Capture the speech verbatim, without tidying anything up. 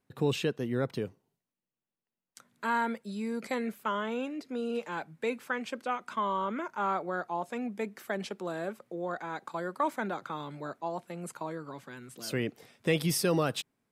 cool shit that you're up to? Um, you can find me at big friendship dot com, uh, where all things Big Friendship live, or at call your girlfriend dot com, where all things Call Your Girlfriends live. Sweet. Thank you so much.